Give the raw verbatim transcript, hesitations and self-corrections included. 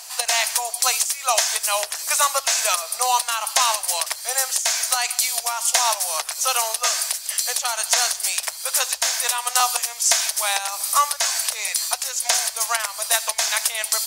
that go play CeeLo, you know, cause I'm the leader, no I'm not a follower, and M Cs like you I swallow her, so don't look and try to judge me, because you think that I'm another M C. Well, I'm a new kid, I just moved around, but that don't mean I can't rip